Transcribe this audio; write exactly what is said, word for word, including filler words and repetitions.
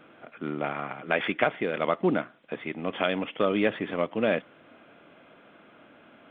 la, la eficacia de la vacuna. Es decir, no sabemos todavía si esa vacuna es